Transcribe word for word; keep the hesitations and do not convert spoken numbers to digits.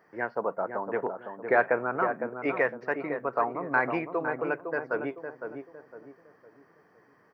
यहाँ से बताता हूँ। देखो क्या करना ना, एक ऐसा चीज बताऊंगा, मैगी तो मेरे को लगता है सभी